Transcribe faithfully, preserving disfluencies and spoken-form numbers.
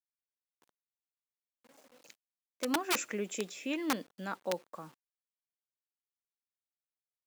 ты можешь включить фильмы на окко